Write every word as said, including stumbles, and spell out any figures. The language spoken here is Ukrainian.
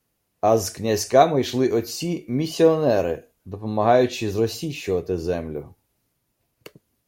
А з князьками йшли отці місіонери, допомагаючи зросійщувати землю.